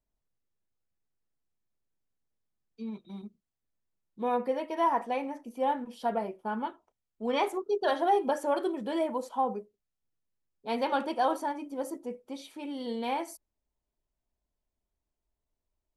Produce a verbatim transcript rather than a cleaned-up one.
امم ما هو كده كده هتلاقي ناس كتيرة مش شبهك، فاهمة؟ وناس ممكن تبقى شبهك بس برضه مش دول اللي هيبقوا صحابك. يعني زي ما قلت لك اول سنة دي انت بس بتكتشفي الناس.